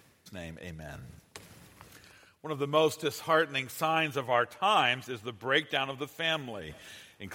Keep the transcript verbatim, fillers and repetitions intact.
In Jesus' name, amen. One of the most disheartening signs of our times is the breakdown of the family,